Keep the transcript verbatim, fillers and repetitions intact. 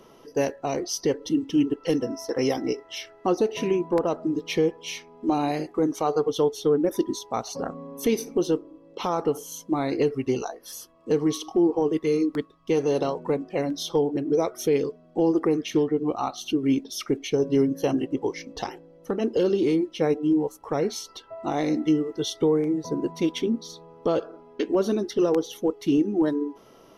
that I stepped into independence at a young age. I was actually brought up in the church. My grandfather was also a Methodist pastor. Faith was a part of my everyday life. Every school holiday, we'd gather at our grandparents' home, and without fail, all the grandchildren were asked to read scripture during family devotion time. From an early age, I knew of Christ. I knew the stories and the teachings. But it wasn't until I was fourteen when